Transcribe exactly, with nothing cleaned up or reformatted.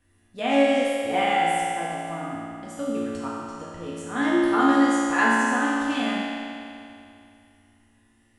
Yes, yes, cried the farmer, as though he were talking to the pigs. I'm coming as fast as I can.